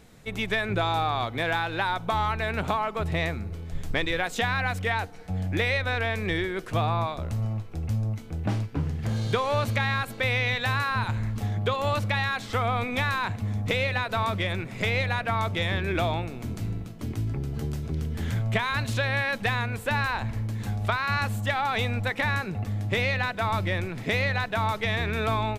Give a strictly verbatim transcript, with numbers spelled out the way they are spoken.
Dit en dag när alla barnen har gått hem, men deras kära skratt lever ännu kvar. Då ska jag spela, då ska jag sjunga, hela dagen, hela dagen lång. Kanske dansa, fast jag inte kan, hela dagen, hela dagen lång.